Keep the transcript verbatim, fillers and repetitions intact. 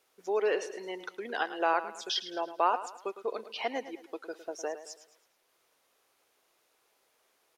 wurde es in den Grünanlagen zwischen Lombardsbrücke und Kennedybrücke versetzt.